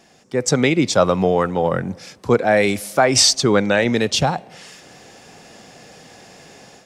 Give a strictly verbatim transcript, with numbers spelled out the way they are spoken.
get to meet each other more and more and put a face to a name in a chat.